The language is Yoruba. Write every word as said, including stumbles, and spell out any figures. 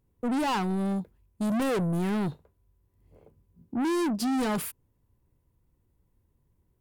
rí àwọn ilé mìíràn. Ní jiyàn